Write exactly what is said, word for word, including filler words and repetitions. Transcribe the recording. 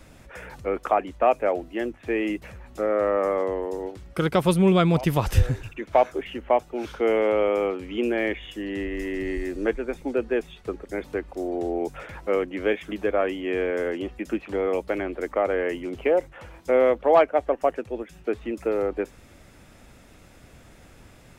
calitatea audienței. Cred că a fost mult mai motivat. Și, fapt, și faptul că vine și merge destul de des și se întâlnește cu uh, diversi lideri ai uh, instituțiilor europene, între care Juncker. Uh, probabil că asta îl face totuși să se simtă des